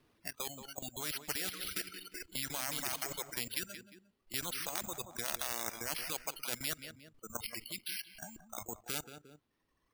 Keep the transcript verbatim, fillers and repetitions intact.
Então, com dois presos e uma arma na boca apreendida. E no sábado, graças ao patrulhamento da nossa equipe, né, a Rotan,